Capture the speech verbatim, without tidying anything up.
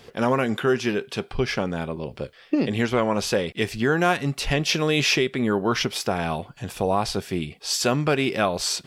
And I want to encourage you to, to push on that a little bit. Hmm. And here's what I want to say. If you're not intentionally shaping your worship style and philosophy, somebody else